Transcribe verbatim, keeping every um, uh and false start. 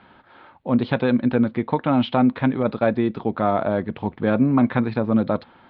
Und ich hatte im Internet geguckt und dann stand, kann über drei D Drucker äh, gedruckt werden. Man kann sich da so eine Datei